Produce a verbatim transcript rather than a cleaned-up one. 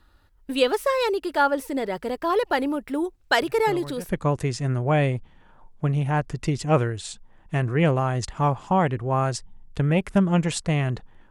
వ్యవసాయానికి కావలసిన రకరకాల పనిముట్లు, పరికరాలు చూసి difficulties in the way when he had to teach others and realized how hard it was to make them understand